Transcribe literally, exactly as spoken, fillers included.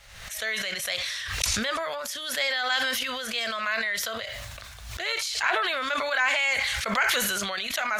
Thursday to say, remember on Tuesday the eleventh you was getting on my nerves so bad. Bitch, I don't even remember what I had for breakfast this morning. You talking about